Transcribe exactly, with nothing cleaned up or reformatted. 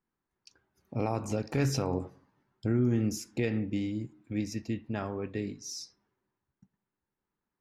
Lhasa Castle ruins can be visited nowadays.